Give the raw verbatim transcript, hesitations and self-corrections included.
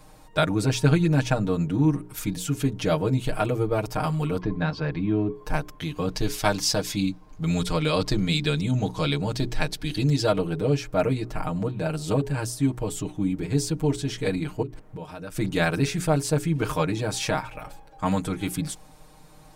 در گذشته‌های نچندان دور، فیلسوف جوانی که علاوه بر تأملات نظری و تدقیقات فلسفی به مطالعات میدانی و مکالمات تطبیقی نیز علاقه داشت، برای تأمل در ذات هستی و پاسخگویی به حس پرسشگری خود با هدف گردشی فلسفی به خارج از شهر رفت. همانطور که فیلسوف